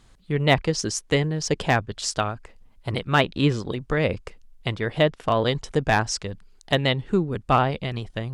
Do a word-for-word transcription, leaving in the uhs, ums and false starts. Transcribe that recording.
Your neck is as thin as a cabbage stalk, and it might easily break, and your head fall into the basket, and then who would buy anything?